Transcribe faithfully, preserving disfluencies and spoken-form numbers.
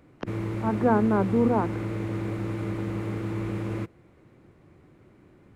Ага, на, дурак.